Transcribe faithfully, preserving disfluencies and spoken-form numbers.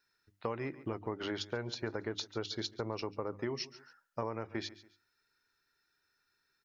En el territori, la coexistència d'aquests tres sistemes operatius ha beneficiat